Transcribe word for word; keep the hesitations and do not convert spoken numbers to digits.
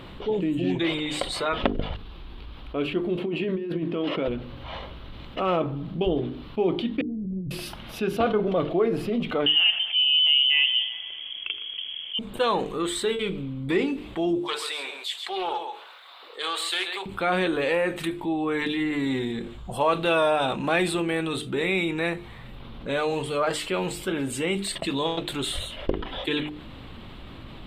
confundem Entendi. isso, sabe? Acho que eu confundi mesmo então, cara. Ah, bom, pô, que pena. Você sabe alguma coisa assim de carro? Então, eu sei bem pouco, assim, tipo, eu sei que o carro elétrico, ele roda mais ou menos bem, né? É uns, eu acho que é uns trezentos quilômetros que ele